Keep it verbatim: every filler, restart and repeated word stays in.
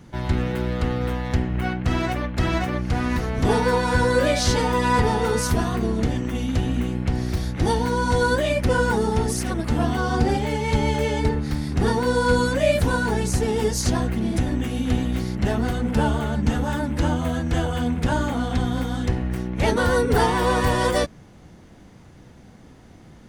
Lonely shadows following me, lonely ghosts come crawling, lonely voices talking to me. Now I'm gone, now I'm gone, now I'm gone, and my mother